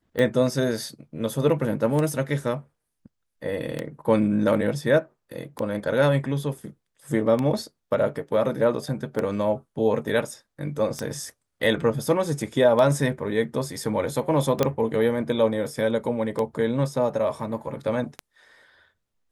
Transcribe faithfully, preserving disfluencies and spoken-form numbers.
Entonces, nosotros presentamos nuestra queja eh, con la universidad, eh, con el encargado incluso fi- firmamos para que pueda retirar al docente, pero no pudo retirarse. Entonces, el profesor nos exigía avances de proyectos y se molestó con nosotros porque obviamente la universidad le comunicó que él no estaba trabajando correctamente.